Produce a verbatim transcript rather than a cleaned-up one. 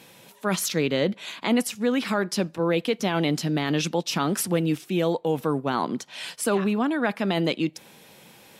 frustrated, and it's really hard to break it down into manageable chunks when you feel overwhelmed. So yeah. we want to recommend that you